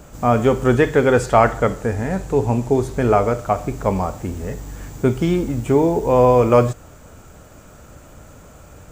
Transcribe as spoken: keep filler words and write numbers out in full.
जो प्रोजेक्ट अगर स्टार्ट करते हैं तो हमको उसमें लागत काफ़ी कम आती है, क्योंकि जो लॉजिस्टिक्स